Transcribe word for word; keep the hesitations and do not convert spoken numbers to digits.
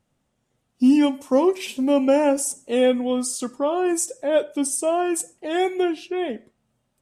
He approached the mess and was surprised at the size and the shape.